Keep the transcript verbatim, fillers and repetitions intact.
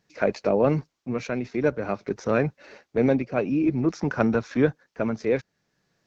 dauern und wahrscheinlich fehlerbehaftet sein. Wenn man die K I eben nutzen kann dafür, kann man sehr